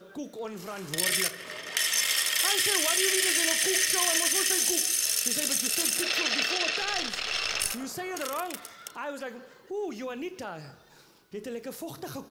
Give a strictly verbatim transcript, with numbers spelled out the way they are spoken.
koek onverantwoordelik. I said, what do you mean there's no cook show? I must not say cook. He said, but you said cook show before times. You say it wrong. I was like, ooh, Juanita. Dit 'n lekker vochtige